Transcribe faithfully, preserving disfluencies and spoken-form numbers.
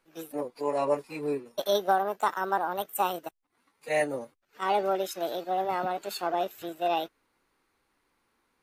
তোর আবার কি হইল? এই গরমে তো আমার অনেক চাহিদা। কেন? আরে বলিস না, এই গরমে আমার তো সবাই ফ্রিজে রাখ